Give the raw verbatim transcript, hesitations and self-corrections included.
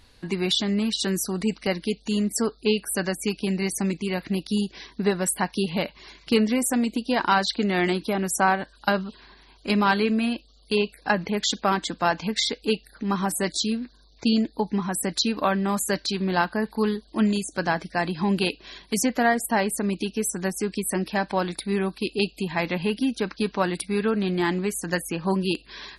अधिवेशन ने संशोधित करके तीन सौ एक सदस्यीय केंद्रीय समिति रखने की व्यवस्था की है। केंद्रीय समिति के आज के निर्णय के अनुसार अब एमआलए में एक अध्यक्ष, पांच उपाध्यक्ष, एक महासचिव, तीन उप महासचिव और नौ सचिव मिलाकर कुल उन्नीस पदाधिकारी होंगे। इसी तरह स्थायी समिति के सदस्यों की संख्या पॉलिट ब्यूरो की एक तिहाई रहेगी, जबकि पॉलिट ब्यूरो निन्यानवे सदस्य होंगी।